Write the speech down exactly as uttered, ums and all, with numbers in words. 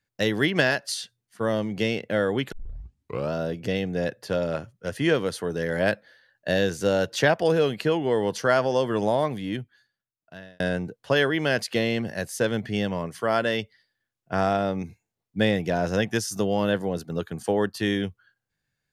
a rematch from game or week uh, game that uh, a few of us were there at, as uh, Chapel Hill and Kilgore will travel over to Longview and play a rematch game at seven p.m. on Friday. Um, man, guys, I think this is the one everyone's been looking forward to.